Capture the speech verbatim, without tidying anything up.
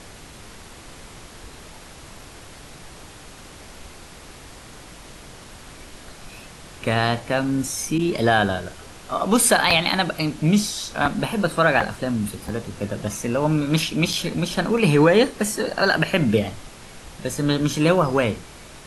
كتمثيل لا لا لا. آه، بص يعني انا ب... مش آه، بحب اتفرج على افلام ومسلسلات وكده، بس اللي هو مش مش مش هنقول هوايه، بس آه، لا بحب يعني، بس م- مش اللي هو هوايه.